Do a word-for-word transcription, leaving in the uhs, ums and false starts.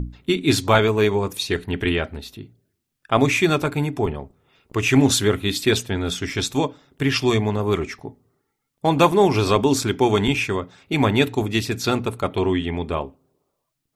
и избавила его от всех неприятностей. А мужчина так и не понял, почему сверхъестественное существо пришло ему на выручку. Он давно уже забыл слепого нищего и монетку в десять центов, которую ему дал.